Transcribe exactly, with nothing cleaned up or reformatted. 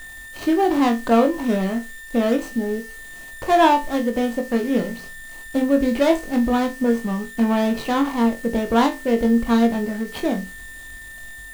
She would have golden hair, very smooth, cut off at the base of her ears, and would be dressed in black muslin and wear a straw hat with a black ribbon tied under her chin.